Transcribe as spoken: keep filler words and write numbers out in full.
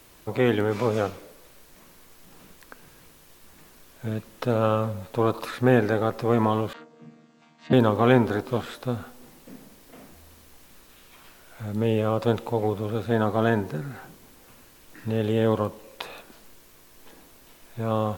keeli või põhjal. Et äh, tuletaks meelde ka, et võimalus seinakalendrit osta. Meie adventkoguduse seinakalender, neli eurot. Ja